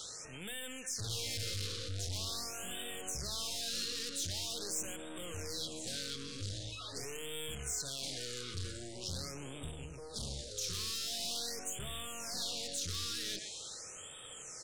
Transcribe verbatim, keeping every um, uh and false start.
Men try, try, try, try to separate them. It's an illusion. Try, try, try it.